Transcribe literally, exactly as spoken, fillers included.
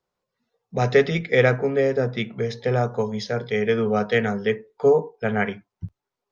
Batetik, erakundeetatik bestelako gizarte eredu baten aldeko lanari.